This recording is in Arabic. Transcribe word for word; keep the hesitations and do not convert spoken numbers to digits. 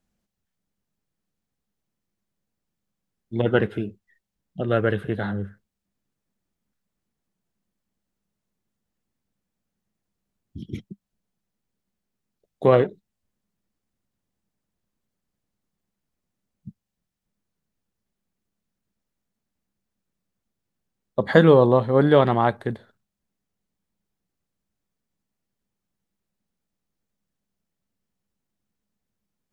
الله يبارك فيك. الله يبارك فيك يا حبيبي. كويس. طب حلو والله، قول لي وانا معاك كده.